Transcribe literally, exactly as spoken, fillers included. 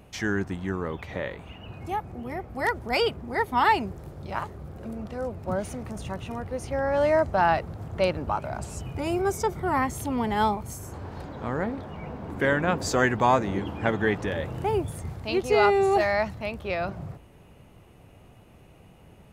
Sure that you're okay. Yep, we're, we're great. We're fine. Yeah, I mean, there were some construction workers here earlier, but they didn't bother us. They must have harassed someone else. All right. Fair enough. Sorry to bother you. Have a great day. Thanks. Thank you, you officer. Thank you.